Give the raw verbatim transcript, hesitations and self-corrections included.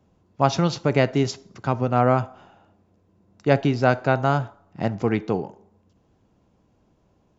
Mushroom Spaghetti Carbonara Yakizakana and Burrito